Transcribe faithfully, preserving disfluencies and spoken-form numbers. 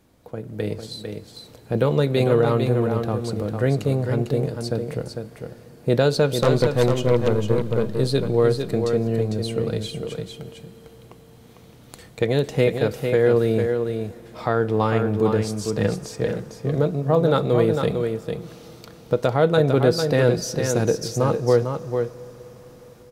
quite base. I don't like being around him when he talks about drinking, hunting, et cetera. He does have some potential, but is it worth continuing this relationship? Okay, I'm going to take a fairly hard-line Buddhist stance here. Probably not in the way you think. But the hardline Buddhist stance is that it's not worth